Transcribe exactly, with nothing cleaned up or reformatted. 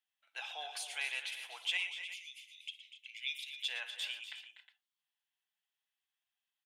The Hawks traded for James Jeff Teague.